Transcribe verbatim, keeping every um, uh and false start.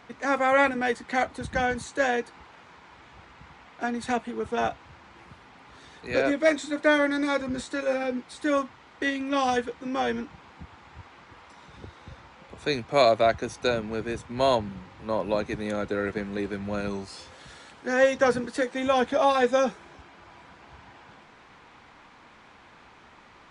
have our animated characters go instead, and he's happy with that. Yeah. But the Adventures of Darren and Adam are still um, still being live at the moment. I think part of that gets done with his mum not liking the idea of him leaving Wales. Yeah, he doesn't particularly like it either.